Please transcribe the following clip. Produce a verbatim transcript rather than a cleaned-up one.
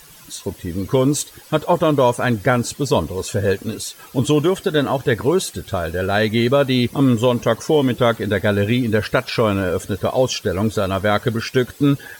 disruptiven Kunst hat Otterndorf ein ganz besonderes Verhältnis. Und so dürfte denn auch der größte Teil der Leihgeber die am Sonntagvormittag in der Galerie in der Stadtscheune eröffnete Ausstellung seiner Werke bestückten,